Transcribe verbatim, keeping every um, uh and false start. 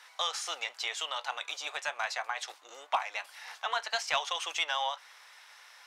二四年结束呢，他们预计会在马来西亚卖出五百辆。那么这个销售数据呢，哦，